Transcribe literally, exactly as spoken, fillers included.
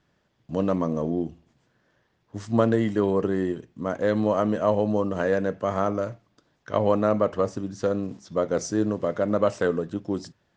mona Mangaung. Ho fumanehile hore maemo a meaho mono ha ya nepahala, ka hona batho ba sebedisang sebaka seno ba ka nna ba hlahelwa ke kotsi